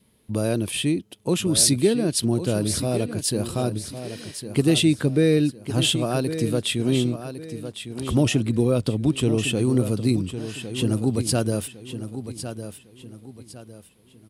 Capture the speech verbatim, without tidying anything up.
בעיה נפשית, או שהוא סיגל לעצמו את ההליכה על הקצה אחד, כדי שיקבל השראה לכתיבת שירים, כמו של גיבורי התרבות שלו, שהיו נוודים, שנגעו בצד אף, שנגעו בצד אף, שנגעו בצד אף.